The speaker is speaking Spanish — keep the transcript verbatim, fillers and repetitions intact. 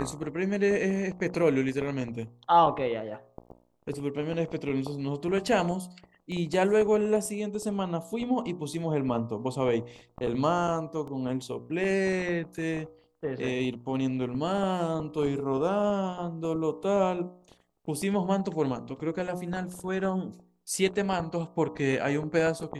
El Super Primer es, es- es petróleo, literalmente. Ah, ok, ya, ya. El Super Primer es petróleo. Entonces nosotros lo echamos y ya luego en la siguiente semana fuimos y pusimos el manto. Vos sabéis, el manto con el soplete, Sí, sí. eh, ir poniendo el manto, ir rodándolo, tal. Pusimos manto por manto. Creo que a la final fueron siete mantos porque hay un pedazo que